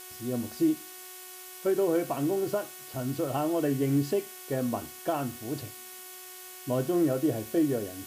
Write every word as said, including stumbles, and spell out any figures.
市嘅牧師，去到佢辦公室陳述下我哋認識嘅民間苦情，內中有啲係非裔人